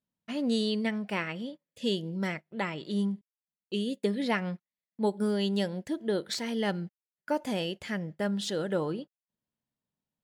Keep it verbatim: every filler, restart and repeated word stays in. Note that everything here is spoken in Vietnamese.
Ái nhi năng cải, thiện mạc đại yên. Ý tứ rằng, một người nhận thức được sai lầm, có thể thành tâm sửa đổi.